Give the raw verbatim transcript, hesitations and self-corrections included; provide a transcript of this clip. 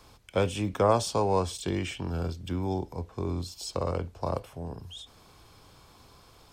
Ajigasawa Station has dual opposed side platforms.